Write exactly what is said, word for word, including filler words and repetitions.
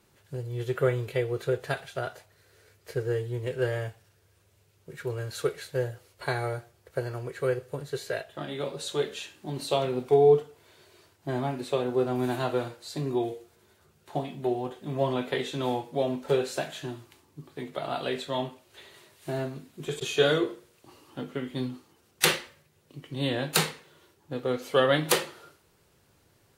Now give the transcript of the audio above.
and then use a graying cable to attach that to the unit there, which will then switch the power depending on which way the points are set. Currently got the switch on the side of the board, and I haven't decided whether I'm going to have a single point board in one location or one per section. I'll think about that later on. Um, just to show, hopefully we can you can hear they're both throwing.